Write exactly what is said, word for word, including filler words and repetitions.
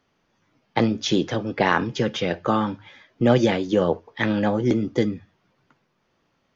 Anh chỉ thông cảm cho trẻ con nó dại dột ăn nói linh tinh